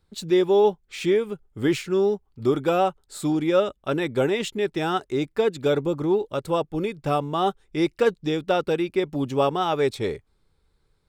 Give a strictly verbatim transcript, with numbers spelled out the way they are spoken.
પંચદેવો શિવ, વિષ્ણુ, દુર્ગા, સૂર્ય અને ગણેશને ત્યાં એક જ ગર્ભગૃહ અથવા પુનિત ધામમાં એક જ દેવતા તરીકે પૂજવામાં આવે છે.